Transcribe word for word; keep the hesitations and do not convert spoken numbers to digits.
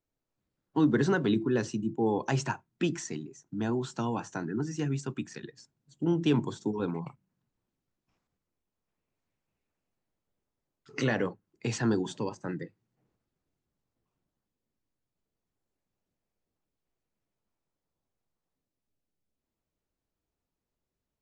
Uy, pero es una película así tipo. Ahí está, Píxeles. Me ha gustado bastante. No sé si has visto Píxeles. Un tiempo estuvo de moda. Claro, esa me gustó bastante.